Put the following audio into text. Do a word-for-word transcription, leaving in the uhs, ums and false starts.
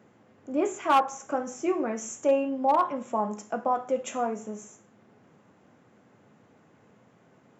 This helps consumers stay more informed about their choices.